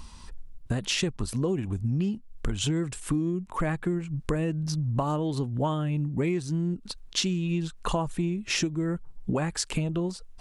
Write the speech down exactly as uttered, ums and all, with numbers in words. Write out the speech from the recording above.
That ship was loaded with meat, preserved food, crackers, breads, bottles of wine, raisins, cheese, coffee, sugar, wax candles,